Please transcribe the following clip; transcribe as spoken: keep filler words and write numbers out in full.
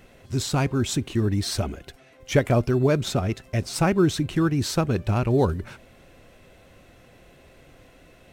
the Cybersecurity Summit. Check out their website at cybersecurity summit dot org